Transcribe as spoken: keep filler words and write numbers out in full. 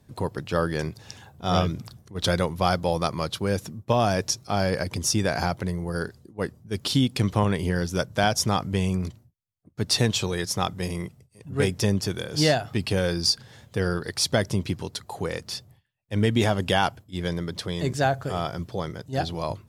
corporate jargon, um, right. which I don't vibe all that much with, but I, I can see that happening where what the key component here is that that's not being, potentially it's not being baked into this yeah. because they're expecting people to quit and maybe have a gap even in between exactly. uh, employment yeah. as well.